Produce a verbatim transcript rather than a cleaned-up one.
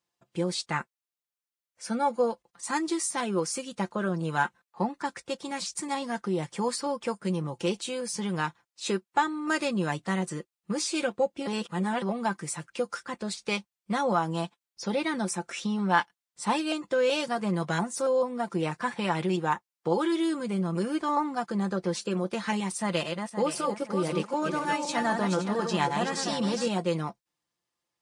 発表した。その後、さんじゅっさいを過ぎた頃には、本格的な室内楽や協奏曲にも傾注するが、出版までには至らず、むしろポピュエーな音楽作曲家として名を挙げ、それらの作品は、サイレント映画での伴奏音楽やカフェあるいは、ボールルームでのムード音楽などとしてもてはやされ、放送局やレコード会社などの当時新しいメディアでの